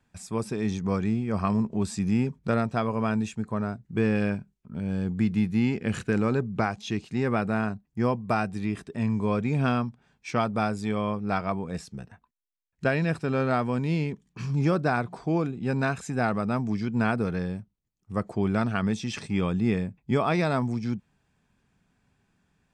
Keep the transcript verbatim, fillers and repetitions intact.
وسواس اجباری یا همون او سی دی دارن طبقه بندیش میکنن. به بی دی دی اختلال بدشکلی بدن یا بدریخت انگاری هم شاید بعضیا لقب و اسم بدن. در این اختلال روانی یا در کل یا نقصی در بدن وجود نداره و کلاً همه چیز خیالیه، یا اگر هم وجود